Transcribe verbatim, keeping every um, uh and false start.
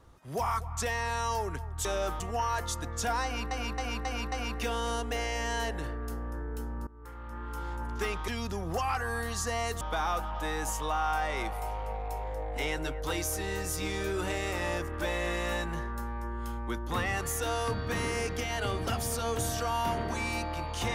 Walk down to watch the tide come in. Think through the water's edge about this life and the places you have been. With plans so big and a love so strong, we can